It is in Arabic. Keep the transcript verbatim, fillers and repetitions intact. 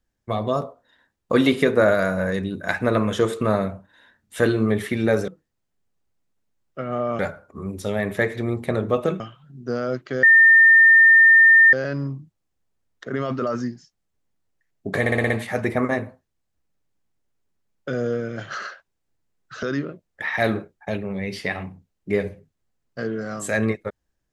مع بعض. قول لي كده، ال- احنا لما شفنا فيلم الفيل الأزرق آه من زمان، فاكر مين كان البطل؟ ده كان كريم عبد العزيز. وكان في حد كمان. آه تقريبا. حلو حلو، ماشي يا عم، جامد. حلو يا عم. اسألني طيب.